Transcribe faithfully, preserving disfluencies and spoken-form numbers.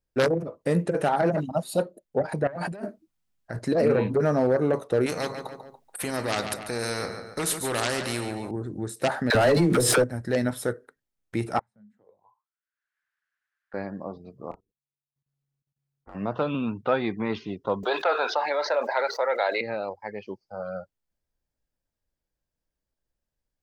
لو انت تعالى مع نفسك واحدة واحدة، هتلاقي امم. ربنا نور لك طريقك فيما بعد. آه، اصبر عادي و- و- واستحمل عادي، بس هتلاقي نفسك بقيت احسن ان شاء الله. فاهم قصدك اه. عامة. طيب ماشي، طب انت تنصحني مثلا بحاجة اتفرج عليها او حاجة اشوفها؟